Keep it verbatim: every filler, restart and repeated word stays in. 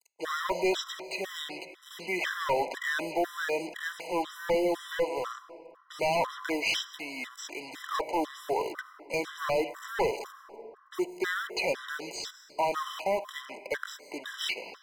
Now this change beheld and born her royal lover, mount their steeds in the upper ward, and ride forth with their attendants on a hunting expedition.